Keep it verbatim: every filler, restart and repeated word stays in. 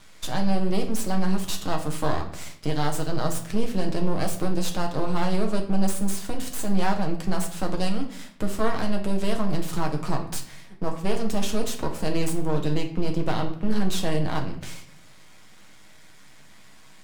eine lebenslange Haftstrafe vor. Die Raserin aus Cleveland im U S-Bundesstaat Ohio wird mindestens fünfzehn Jahre im Knast verbringen, bevor eine Bewährung in Frage kommt. Noch während der Schuldspruch verlesen wurde, legten ihr die Beamten Handschellen an.